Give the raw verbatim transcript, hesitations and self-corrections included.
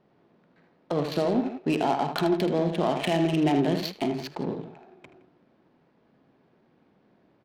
Also, we are accountable to our family members and school.